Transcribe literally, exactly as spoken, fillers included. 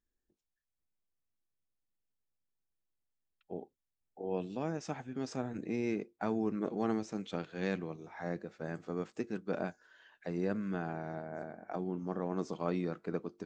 و- والله يا صاحبي مثلا ايه، اول ما وانا مثلا شغال ولا حاجه فاهم، فبفتكر بقى ايام ما اول مره وانا صغير كده كنت